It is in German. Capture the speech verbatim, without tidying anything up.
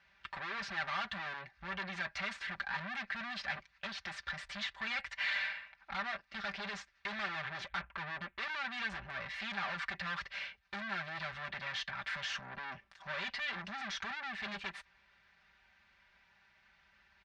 Großen Erwartungen wurde dieser Testflug angekündigt, ein echtes Prestigeprojekt. Aber die Rakete ist immer noch nicht abgehoben. Immer wieder sind neue Fehler aufgetaucht. Immer wieder wurde der Start verschoben. Heute, in diesen Stunden, findet jetzt